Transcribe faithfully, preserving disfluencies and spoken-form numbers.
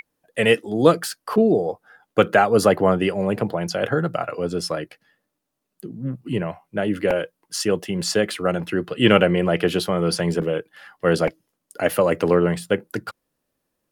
and it looks cool. But that was like one of the only complaints I had heard about it was it's like, you know, now you've got SEAL Team Six running through, you know what I mean? Like, it's just one of those things of it, whereas like, I felt like the Lord of the Rings, like the